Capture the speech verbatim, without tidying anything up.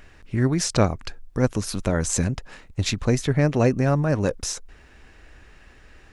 Here we stopped, breathless with our ascent, and she placed her hand lightly on my lips.